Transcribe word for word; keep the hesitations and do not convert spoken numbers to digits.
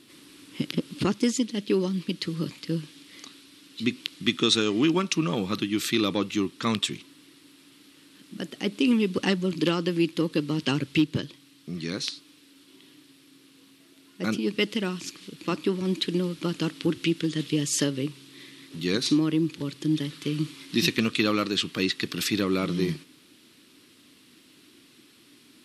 What is it that you want me to do? Be- because uh, we want to know, how do you feel about your country? But I think we, I would rather we talk about our people. Yes. I and think you better ask what you want to know about our poor people that we are serving. Yes. It's more important, I think. Dice que no quiere hablar de su país, que prefiere hablar mm. de...